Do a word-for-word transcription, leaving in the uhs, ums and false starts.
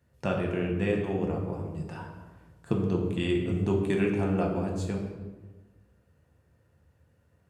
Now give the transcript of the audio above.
다리를 내놓으라고 합니다. 금도끼, 은도끼를 달라고 하죠.